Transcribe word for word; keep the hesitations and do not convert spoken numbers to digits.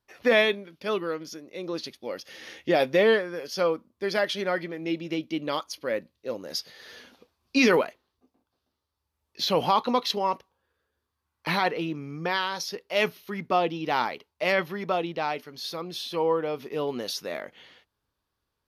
than Pilgrims and English explorers. Yeah, there. So there's actually an argument maybe they did not spread illness. Either way. So Hockomock Swamp had a mass, everybody died. Everybody died from some sort of illness there.